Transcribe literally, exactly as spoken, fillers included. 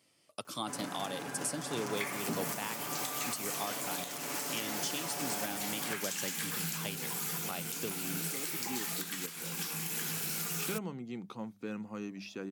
a content audit. It's essentially a way for you to go back into your archive and change things around and make your website even tighter by deleting. چرا ما میگیم کانفرم های بیشتری